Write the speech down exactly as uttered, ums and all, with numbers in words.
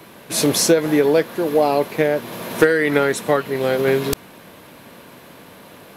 Some seventy Electra Wildcat, very nice parking light lenses.